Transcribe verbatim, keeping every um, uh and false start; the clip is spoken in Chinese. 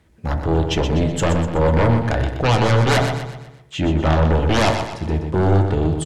若无将伊全部拢家挂了了，就留落了一个宝岛